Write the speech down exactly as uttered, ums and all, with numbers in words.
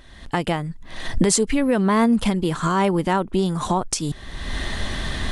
Again, the superior man can be high without being haughty.